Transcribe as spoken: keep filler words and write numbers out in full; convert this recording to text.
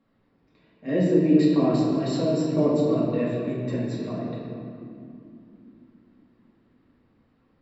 As the weeks passed, my son's thoughts about death intensified.